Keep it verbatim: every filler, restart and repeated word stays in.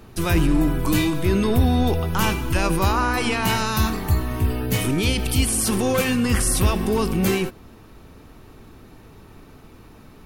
Свою глубину отдавая, в ней птиц вольных свободный